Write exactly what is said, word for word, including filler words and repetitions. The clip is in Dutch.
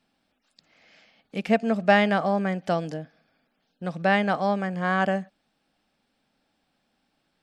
Ik heb nog bijna al mijn tanden, nog bijna al mijn haren.